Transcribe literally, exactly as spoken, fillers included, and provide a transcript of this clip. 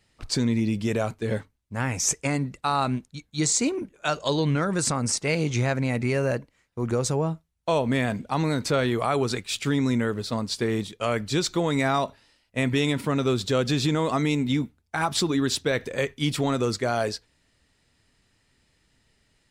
opportunity to get out there. Nice. And um, you, you seem a, a little nervous on stage. You have any idea that it would go so well? Oh, man, I'm going to tell you, I was extremely nervous on stage. Uh, just going out and being in front of those judges, you know, I mean, you absolutely respect each one of those guys.